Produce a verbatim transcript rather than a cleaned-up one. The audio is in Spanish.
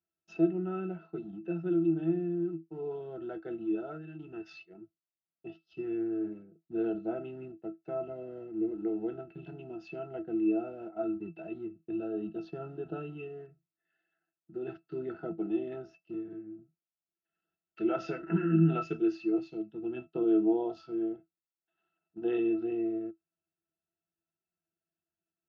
Ser una de las joyitas del anime por la calidad de la animación. Es que de verdad a mí me impacta lo, lo, lo buena que es la animación, la calidad al detalle, en la dedicación al detalle de un estudio japonés que, que lo hace, lo hace precioso, el tratamiento de voces, de, de